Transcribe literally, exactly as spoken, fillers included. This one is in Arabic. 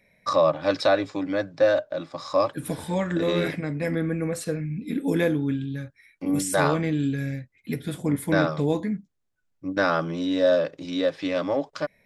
فخار، هل تعرف المادة الفخار؟ الفخار اللي هو إيه، احنا بنعمل منه مثلا القلل وال... نعم. والصواني ال- اللي بتدخل الفرن نعم. الطواجن. نعم، هي هي فيها موقع